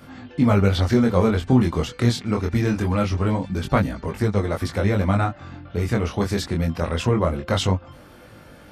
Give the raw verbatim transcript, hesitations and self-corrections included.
y malversación de caudales públicos, que es lo que pide el Tribunal Supremo de España. Por cierto, que la Fiscalía alemana le dice a los jueces que mientras resuelvan el caso,